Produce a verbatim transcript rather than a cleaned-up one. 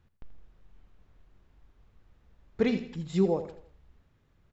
при идиот